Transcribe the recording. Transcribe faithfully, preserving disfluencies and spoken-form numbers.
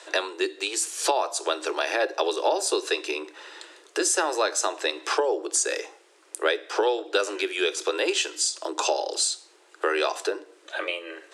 and th these thoughts went through my head, I was also thinking, this sounds like something Pro would say, right? Pro doesn't give you explanations on calls very often. I mean,